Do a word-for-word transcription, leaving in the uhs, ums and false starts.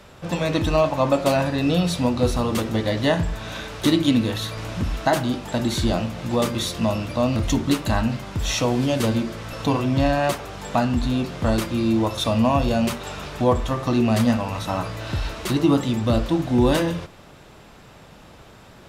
Teman YouTube channel, apa kabar kalian hari ini? Semoga selalu baik-baik aja. Jadi gini guys, tadi tadi siang gue habis nonton cuplikan show-nya dari turnya Pandji Pragiwaksono yang World Tour kelimanya kalau nggak salah. Jadi tiba-tiba tuh gue